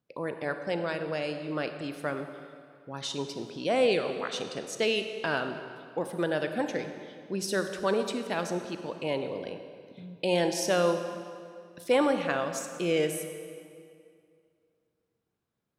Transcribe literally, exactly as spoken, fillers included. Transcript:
or an airplane ride away. You might be from Washington, P A, or Washington State, um, or from another country. We serve twenty-two thousand people annually. And so Family House is